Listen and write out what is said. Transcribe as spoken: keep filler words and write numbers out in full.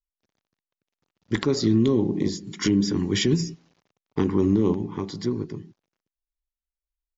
Because you know his dreams and wishes, and will know how to deal with them.